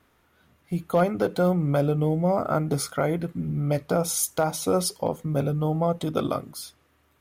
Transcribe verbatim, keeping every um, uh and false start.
He coined the term melanoma and described metastasis of melanoma to the lungs.